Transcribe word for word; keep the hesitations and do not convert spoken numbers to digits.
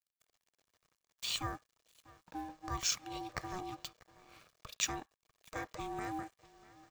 Все. Больше у меня никого нет. Причем папа и мама